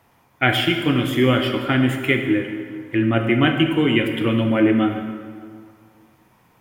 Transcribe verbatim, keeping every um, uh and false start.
Allí conoció a Johannes Kepler, el matemático y astrónomo alemán.